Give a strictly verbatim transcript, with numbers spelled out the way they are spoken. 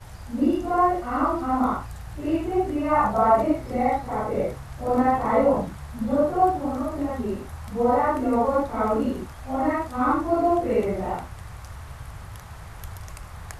ᱢᱤᱫᱵᱟᱨ ᱟᱢ ᱟᱢᱟᱜ ᱯᱨᱤᱯᱮᱰ ᱨᱮᱭᱟᱜ ᱵᱟᱡᱮᱴ ᱥᱮᱴ ᱠᱟᱛᱮ ᱚᱱᱟ ᱛᱟᱭᱚᱢ ᱡᱚᱛᱚ ᱛᱷᱚᱱᱚᱛ ᱞᱟᱹᱜᱤᱫ ᱵᱚᱨᱟᱫ ᱞᱚᱜᱚᱫ ᱠᱟᱹᱣᱰᱤ ᱚᱱᱟ ᱠᱟᱢ ᱠᱚᱫᱚ ᱯᱮᱨᱮᱡᱟ।